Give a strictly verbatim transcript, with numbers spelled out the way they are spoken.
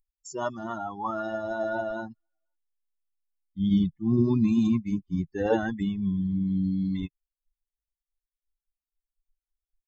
السماوات ائتوني بكتاب من